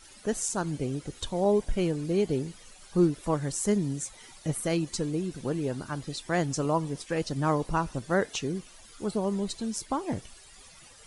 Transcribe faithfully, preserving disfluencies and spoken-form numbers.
This Sunday the tall, pale lady, who, for her sins, essayed to lead William and his friends along the straight and narrow path of virtue, was almost inspired.